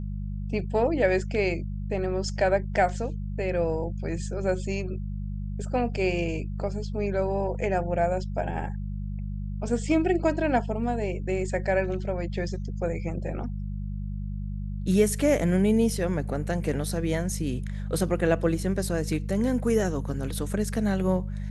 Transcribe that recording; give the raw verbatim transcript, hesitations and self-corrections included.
Tipo, ya ves que tenemos cada caso, pero pues, o sea, sí, es como que cosas muy luego elaboradas para, o sea, siempre encuentran la forma de, de sacar algún provecho a ese tipo de gente, ¿no? Y es que en un inicio me cuentan que no sabían si, o sea, porque la policía empezó a decir, tengan cuidado cuando les ofrezcan algo